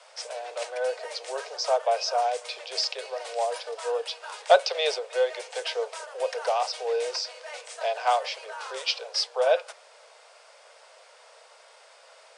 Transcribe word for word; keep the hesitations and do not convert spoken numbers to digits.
and Americans working side by side to just get running water to a village. That to me is a very good picture of what the gospel is and how it should be preached and spread.